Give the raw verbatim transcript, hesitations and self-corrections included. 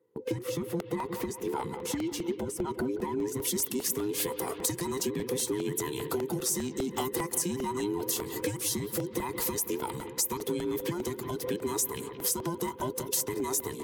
Pierwsze Foodtruck Festival. Przyjdź i posmakuj dane ze wszystkich stron świata. Czeka na Ciebie pyszne jedzenie, konkursy i atrakcje dla najmłodszych. Pierwszy Foodtruck Festival. Startujemy w piątek od piętnastej, w sobotę od czternastej.